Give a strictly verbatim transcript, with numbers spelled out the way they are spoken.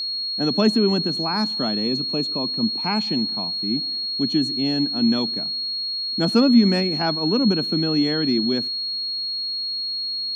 And the place that we went this last Friday is a place called Compassion Coffee, which is in Anoka. Now, some of you may have a little bit of familiarity with